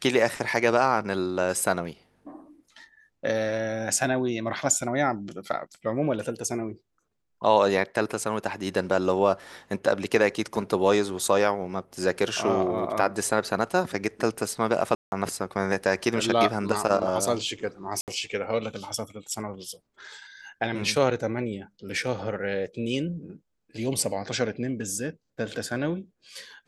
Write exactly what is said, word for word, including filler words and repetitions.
احكي لي اخر حاجة بقى عن الثانوي. آه، ثانوي، المرحلة الثانوية عم- في في العموم ولا ثالثة ثانوي؟ اه يعني التالتة ثانوي تحديدا بقى، اللي هو انت قبل كده اكيد كنت بايظ وصايع وما اه بتذاكرش اه اه وبتعدي السنة بسنتها، فجيت تالتة ثانوي بقى قفلت على نفسك، ما انت اكيد مش هتجيب لا، هندسة. ما ما حصلش كده، ما حصلش كده. هقول لك اللي حصل في ثالثة ثانوي بالظبط. انا من مم. شهر ثمانية لشهر اتنين، ليوم سبعتاشر اتنين بالذات ثالثة ثانوي.